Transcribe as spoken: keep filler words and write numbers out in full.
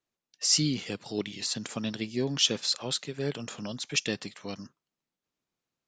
Sie, Herr Prodi, sind von den Regierungschefs ausgewählt und von uns bestätigt worden.